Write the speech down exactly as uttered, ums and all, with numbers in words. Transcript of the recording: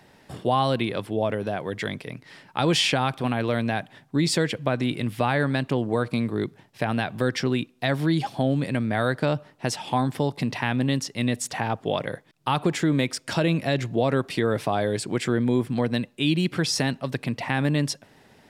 quality of water that we're drinking. I was shocked when I learned that research by the Environmental Working Group found that virtually every home in America has harmful contaminants in its tap water. AquaTrue makes cutting-edge water purifiers which remove more than eighty percent of the contaminants